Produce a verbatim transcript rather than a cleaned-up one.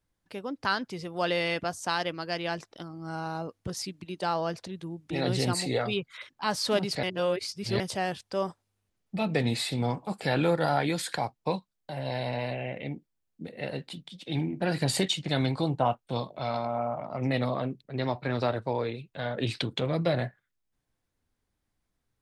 Anche con tanti, se vuole passare magari alt- uh, possibilità o altri dubbi, In noi siamo agenzia. qui a sua Ok, disposizione, certo. va benissimo. Ok, allora io scappo. eh, e- eh, ci- ci- in pratica, se ci tiriamo in contatto, eh, almeno an- andiamo a prenotare poi, eh, il tutto, va bene?